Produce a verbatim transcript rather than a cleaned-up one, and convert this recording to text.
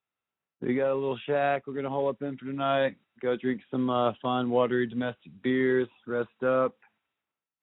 We got a little shack we're going to hole up in for tonight. Go drink some uh, fun, watery domestic beers, rest up.